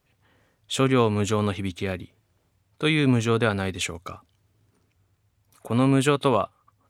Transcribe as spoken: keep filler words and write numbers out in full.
諸行無常の響きありという無常ではないでしょうか。この無常とは